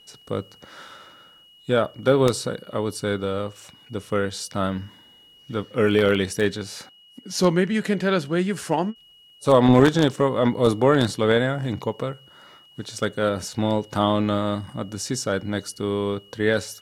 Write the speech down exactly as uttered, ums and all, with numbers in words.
But yeah, that was, I would say, the the first time, the early, early stages. So maybe you can tell us where you're from? So I'm originally from, I was born in Slovenia, in Koper, which is like a small town uh, at the seaside next to Trieste.